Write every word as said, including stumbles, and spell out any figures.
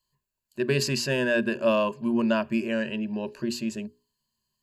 They're basically saying that uh, we will not be airing any more preseason